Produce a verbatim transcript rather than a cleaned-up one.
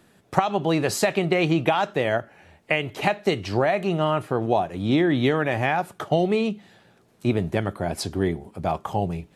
probably the second day he got there, and kept it dragging on for what, a year, year and a half? Comey, even Democrats agree about Comey.